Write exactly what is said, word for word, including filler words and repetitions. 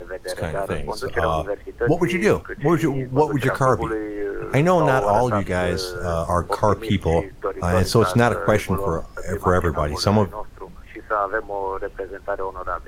Kind of things. Uh, what would you do? What would you? What would your car be? I know not all of you guys uh, are car people, uh, and so it's not a question for for everybody. Some of